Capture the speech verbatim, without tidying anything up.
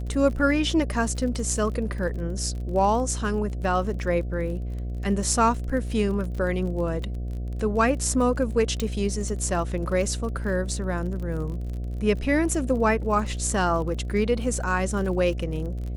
To a Parisian accustomed to silken curtains, walls hung with velvet drapery, and the soft perfume of burning wood, the white smoke of which diffuses itself in graceful curves around the room, the appearance of the whitewashed cell which greeted his eyes on awakening